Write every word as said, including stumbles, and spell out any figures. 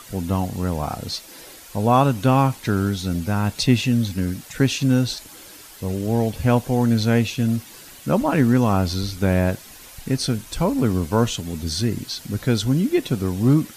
people don't realize. A lot of doctors and dietitians, nutritionists, the World Health Organization, nobody realizes that it's a totally reversible disease, because when you get to the root